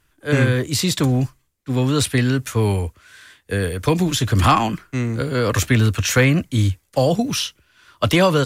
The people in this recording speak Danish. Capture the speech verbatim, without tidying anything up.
øh, mm. i sidste uge. Du var ude at spille på øh, Pumpehuset i København, mm. øh, og du spillede på Train i Aarhus. Og det har jo været